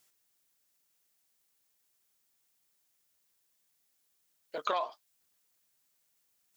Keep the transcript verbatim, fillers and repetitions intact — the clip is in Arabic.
اقرأ.